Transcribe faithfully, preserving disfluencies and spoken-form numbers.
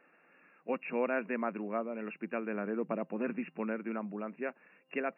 Ocho horas de madrugada en el hospital de Laredo para poder disponer de una ambulancia que la